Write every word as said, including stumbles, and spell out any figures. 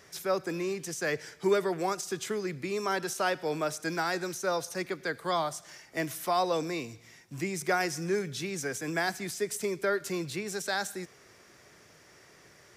felt the need to say, whoever wants to truly be my disciple must deny themselves, take up their cross, and follow me. These guys knew Jesus. In Matthew sixteen thirteen, Jesus asked these